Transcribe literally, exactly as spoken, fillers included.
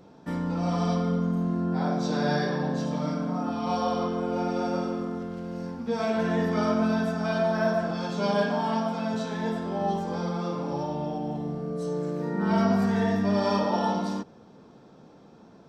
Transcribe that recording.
En zij ons genade, de leven verheffen zijn aangezicht over ons, en geven ons